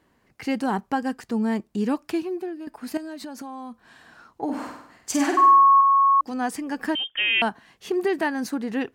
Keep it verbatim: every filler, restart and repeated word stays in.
그래도 아빠가 그동안 이렇게 힘들게 고생하셔서 오, 제 하루구나 생각하니까 힘들다는 소리를